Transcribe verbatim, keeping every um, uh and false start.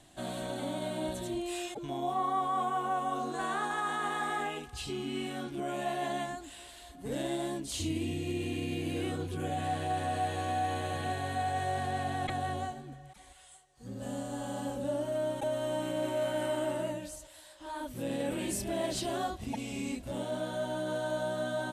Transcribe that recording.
More like children than children. Lovers are very special people.